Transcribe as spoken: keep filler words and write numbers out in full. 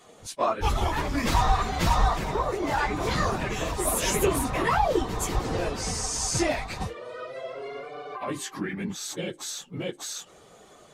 Spotted. This is great! That's sick! Ice cream and six mix.